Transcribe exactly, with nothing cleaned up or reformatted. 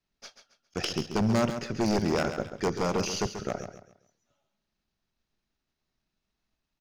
Felly dyma'r cyfeiriad ar gyfer y llyfrau.